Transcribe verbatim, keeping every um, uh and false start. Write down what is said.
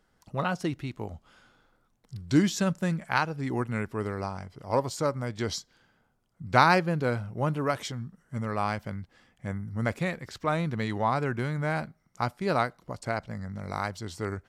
When I see people do something out of the ordinary for their lives, all of a sudden they just dive into one direction in their life, and, and when they can't explain to me why they're doing that, I feel like what's happening in their lives is they're